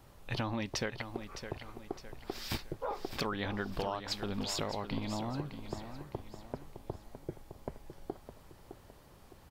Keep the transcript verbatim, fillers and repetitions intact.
It only took, it only took, it only took three hundred blocks for them to start walking in a line.